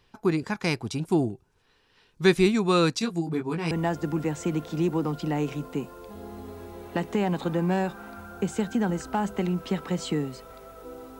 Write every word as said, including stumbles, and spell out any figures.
quy định khắt khe của chính phủ. Về phía Uber, trước vụ bê bối này, La terre, notre demeure, est sertie dans l'espace telle une pierre précieuse.